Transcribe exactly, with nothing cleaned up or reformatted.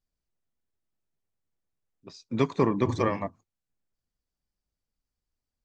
بس دكتور دكتور انا